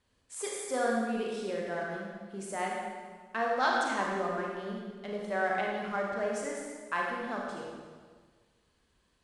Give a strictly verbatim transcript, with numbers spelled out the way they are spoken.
Sit still and read it here, darling, he said. I love to have you on my knee, and if there are any hard places, I can help you.